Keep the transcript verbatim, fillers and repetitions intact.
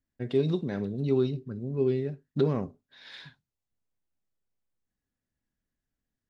Kiểu lúc nào mình cũng vui, mình cũng vui á, đúng không?